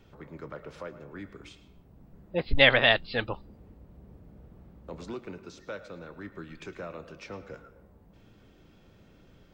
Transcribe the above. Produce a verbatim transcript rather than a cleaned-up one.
We can go back to fighting the Reapers. It's never that simple. I was looking at the specs on that Reaper you took out on Tuchanka.